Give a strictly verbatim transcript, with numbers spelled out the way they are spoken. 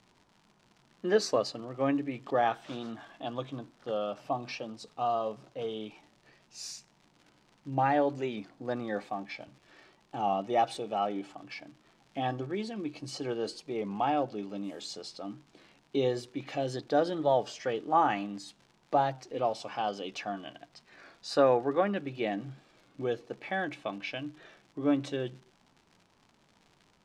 In this lesson, we're going to be graphing and looking at the functions of a mildly linear function, uh, the absolute value function. And the reason we consider this to be a mildly linear system is because it does involve straight lines, but it also has a turn in it. So we're going to begin with the parent function. We're going to